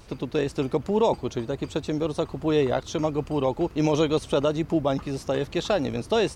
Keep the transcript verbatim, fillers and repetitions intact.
To tutaj jest tylko pół roku, czyli taki przedsiębiorca kupuje jacht, trzyma go pół roku i może go sprzedać i pół bańki zostaje w kieszeni, więc to jest